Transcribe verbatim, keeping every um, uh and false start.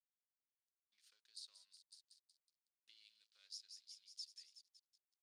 You focus on being the person that you need to be.